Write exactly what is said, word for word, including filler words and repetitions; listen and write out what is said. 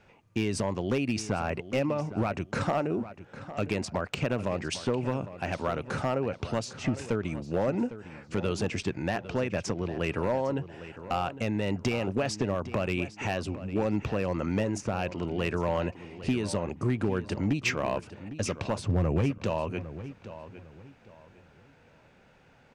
is on the ladies' side, Emma Raducanu against Marketa Vondrousova. I have Raducanu at plus two thirty-one. For those interested in that play, that's a little later on. Uh, and then Dan Weston, our buddy, has one play on the men's side a little later on. He is on Grigor Dimitrov as a plus one oh eight dog.